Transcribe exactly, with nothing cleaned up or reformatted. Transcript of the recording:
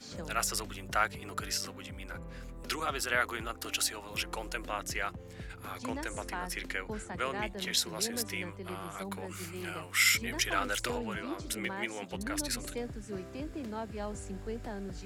Raz sa zobudím tak, inokedy sa zobudím inak. Druhá vec, reagujem na to, čo si hovoril, že kontemplácia a kontemplatívna cirkev. Veľmi tiež súhlasím s tým, a ako ja už neviem, či Ráner to hovoril, a v minulom podcaste som to...